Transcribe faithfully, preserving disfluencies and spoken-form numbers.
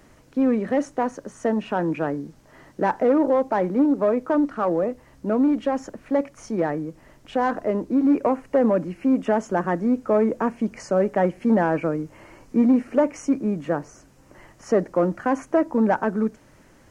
kiuj restas senŝanĝaj. La eŭropaj lingvoj kontraŭe nomiĝas flekciaj, ĉar en ili ofte modifiĝas la radikoj, afiksoj kaj finaĵoj. Ili fleksiiĝas. Sed kontraste kun la aglutinoj